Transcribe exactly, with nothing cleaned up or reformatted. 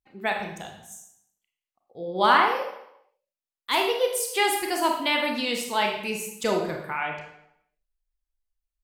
repentance. Why? I think it's just because I've never used like this Joker card.